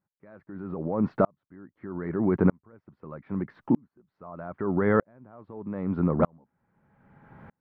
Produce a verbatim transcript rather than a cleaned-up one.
Gaskers is a one-stop spirit curator with an impressive selection of exclusive, sought-after, rare, and household names in the realm of